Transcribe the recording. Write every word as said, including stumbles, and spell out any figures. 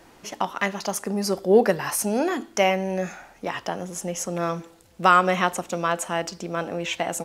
Auch einfach das Gemüse roh gelassen, denn ja, dann ist es nicht so eine warme, herzhafte Mahlzeit, die man irgendwie schwer essen